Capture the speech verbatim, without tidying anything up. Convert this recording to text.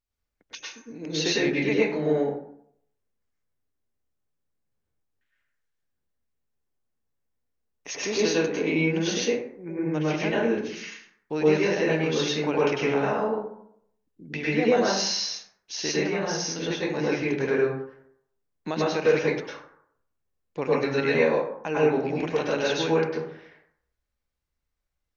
No sé, viviría como... Es que Es que eso, eso, y no no sé, sé, mm, al al final final podría podría hacer hacer amigos amigos en en cualquier cualquier lado. lado. Viviría Viviría más, más, sería sería más, más, no no sé sé cómo cómo decirte, decirte, pero pero más más perfecto, perfecto, porque porque tendría tendría algo algo muy muy importante importante resuelto. resuelto.